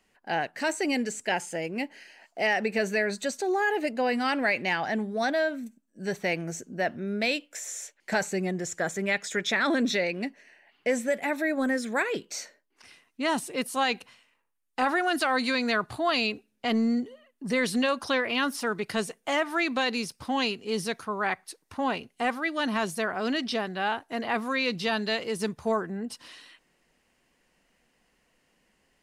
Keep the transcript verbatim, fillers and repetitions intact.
uh, cussing and discussing, uh, because there's just a lot of it going on right now. And one of the things that makes cussing and discussing extra challenging is that everyone is right. Yes, it's like everyone's arguing their point and there's no clear answer because everybody's point is a correct point. Everyone has their own agenda and every agenda is important.